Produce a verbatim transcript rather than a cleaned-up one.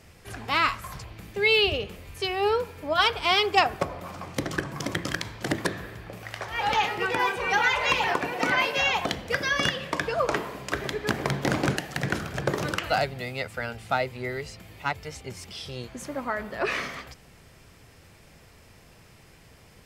Fast. Three, two, one, and go. I've been doing it for around five years. Practice is key. It's sort of hard though.